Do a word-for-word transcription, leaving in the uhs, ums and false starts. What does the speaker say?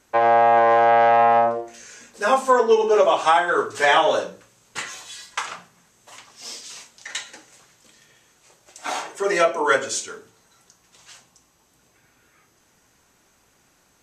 Now for a little bit of a higher ballad. For the upper register.